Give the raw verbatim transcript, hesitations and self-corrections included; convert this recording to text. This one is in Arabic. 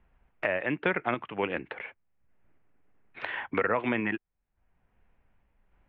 آه انتر، انا كنت بقول انتر بالرغم ان